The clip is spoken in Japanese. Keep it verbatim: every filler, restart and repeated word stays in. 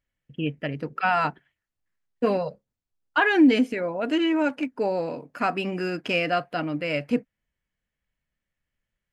入れたりとか、そう、あるんですよ。私は結構カービング系だったので、鉄